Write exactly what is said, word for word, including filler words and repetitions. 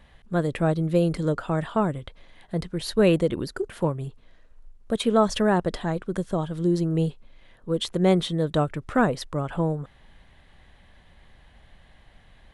Mother tried in vain to look hard-hearted, and to persuade that it was good for me, but she lost her appetite with the thought of losing me, which the mention of Doctor Price brought home.